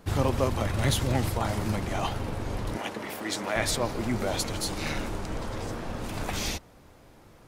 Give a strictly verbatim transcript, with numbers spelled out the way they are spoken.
Cuddled up by a nice warm fire with my gal. I could be freezing my ass off with you bastards.